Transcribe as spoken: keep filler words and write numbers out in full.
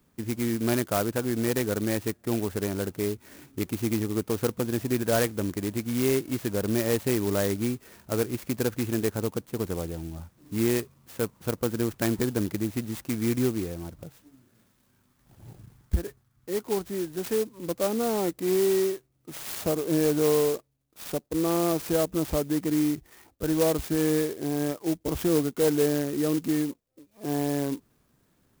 किसी की मैंने कहा भी था कि मेरे घर में ऐसे क्यों घुस रहे हैं लड़के, ये किसी किसी को, तो सरपंच ने सीधी डायरेक्ट धमकी दी थी कि ये इस घर में ऐसे ही बुलाएगी, अगर इसकी तरफ किसी ने देखा तो कच्चे को चबा जाऊंगा। ये सर, सरपंच ने उस टाइम पे भी धमकी दी थी, जिसकी वीडियो भी है हमारे पास। फिर एक और चीज़ जैसे बताना कि सर ये जो सपना से आपने शादी करी, परिवार से ऊपर से होकर कह लें या उनकी